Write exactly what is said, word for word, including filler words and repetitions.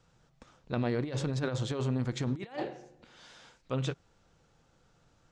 La mayoría suelen ser asociados a una infección viral.